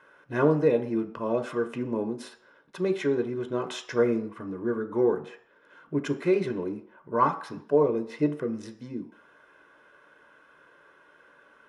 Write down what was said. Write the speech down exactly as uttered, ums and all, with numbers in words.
Now and then he would pause for a few moments to make sure that he was not straying from the river gorge, which occasionally rocks and foliage hid from his view.